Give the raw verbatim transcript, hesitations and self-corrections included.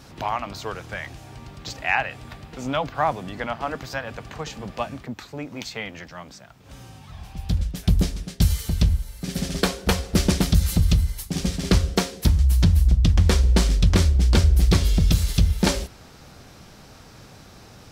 Bonham sort of thing. Just add it. There's no problem. You can one hundred percent at the push of a button completely change your drum sound.